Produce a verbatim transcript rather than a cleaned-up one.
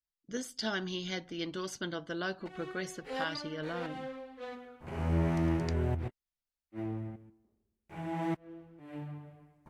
This time he had the endorsement of the local Progressive Party alone.